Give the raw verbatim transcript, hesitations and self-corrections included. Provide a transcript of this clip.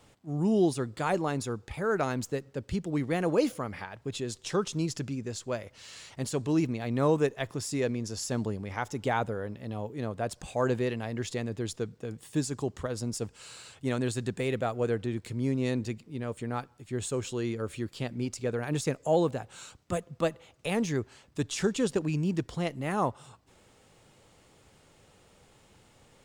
rules or guidelines or paradigms that the people we ran away from had, which is church needs to be this way. And so believe me, I know that ecclesia means assembly and we have to gather, and you know, you know, that's part of it. And I understand that there's the, the physical presence of, you know, and there's a debate about whether to do communion to, you know, if you're not, if you're socially, or if you can't meet together. And I understand all of that. But, but Andrew, the churches that we need to plant now